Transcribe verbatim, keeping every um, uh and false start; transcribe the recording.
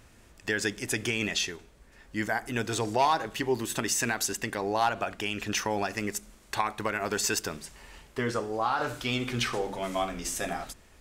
There's a, it's a gain issue. You've, you know, there's a lot of people who study synapses think a lot about gain control. I think it's talked about in other systems. There's a lot of gain control going on in these synapses.